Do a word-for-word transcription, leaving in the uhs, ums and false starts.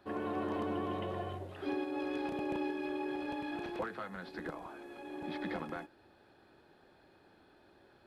forty-five minutes to go. You should be coming back.